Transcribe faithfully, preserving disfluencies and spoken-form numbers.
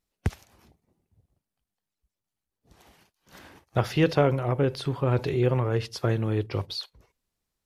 Nach vier Tagen Arbeitssuche hatte Ehrenreich zwei neue Jobs.